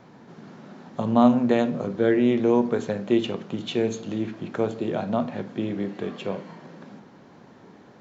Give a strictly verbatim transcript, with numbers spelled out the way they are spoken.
among them a very low percentage of teachers leave because they are not happy with the job